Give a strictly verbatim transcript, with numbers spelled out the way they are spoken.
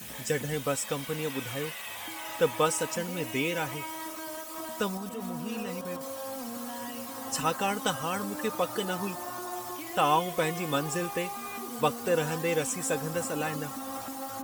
जॾहिं बस कंपनीअ ॿुधायो त बस अचण में देर आहे त मुंहिंजो मुंहुं ई लही वियो, छाकाणि त हाणे मूंखे पक न हुई त आउं पंहिंजी मंज़िल ते वक़्तु रहंदे रसी सघंदसि अलाए न।